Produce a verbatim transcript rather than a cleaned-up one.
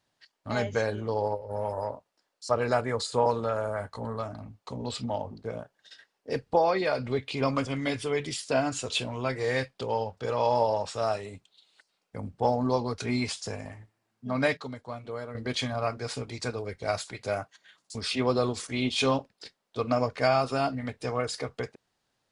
Non è Eh sì. bello fare l'aerosol eh, con, la- con lo smog. E poi a due chilometri e mezzo di distanza c'è un laghetto, però, sai, è un po' un luogo triste. Non è come quando ero invece in Arabia Saudita dove, caspita, uscivo dall'ufficio, tornavo a casa, mi mettevo le scarpette